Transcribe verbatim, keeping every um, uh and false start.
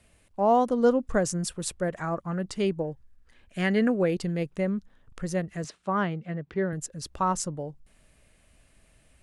All the little presents were spread out on a table, and in a way to make them present as fine an appearance as possible.